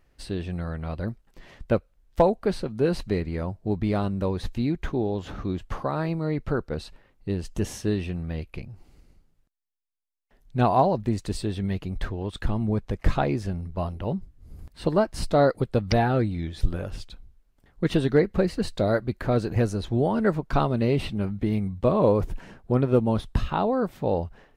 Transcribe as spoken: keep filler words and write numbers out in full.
decision or another. The focus of this video will be on those few tools whose primary purpose is decision making. Now, all of these decision making tools come with the Kaizen bundle. So let's start with the values list, which is a great place to start because it has this wonderful combination of being both one of the most powerful